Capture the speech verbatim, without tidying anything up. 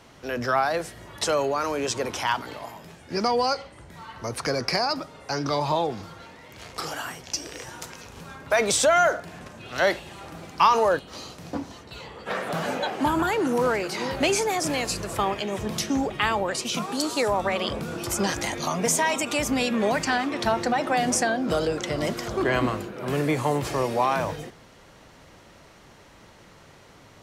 to drive, so why don't we just get a cab and go home? You know what? Let's get a cab and go home. Good idea. Thank you, sir. All right, onward. Mom, I'm worried. Mason hasn't answered the phone in over two hours. He should be here already. It's not that long. Besides, it gives me more time to talk to my grandson, the lieutenant. Grandma, I'm gonna be home for a while.